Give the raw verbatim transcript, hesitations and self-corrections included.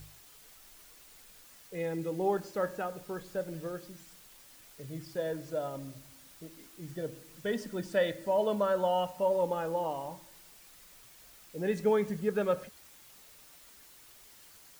And the Lord starts out the first seven verses, and he says, um, he's going to basically say, follow my law, follow my law. And then he's going to give them a